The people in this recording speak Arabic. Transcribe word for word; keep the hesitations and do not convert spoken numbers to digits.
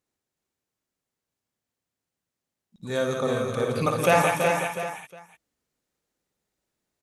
ليها ذكر وأنثى بتنقع.